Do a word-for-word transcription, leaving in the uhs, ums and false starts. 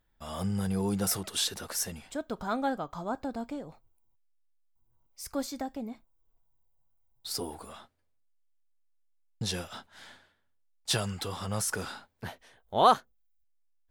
あんなに追い出そうとしてたくせに。ちょっと考えが変わっただけよ。少しだけね。そうか。じゃあちゃんと話すか。おう。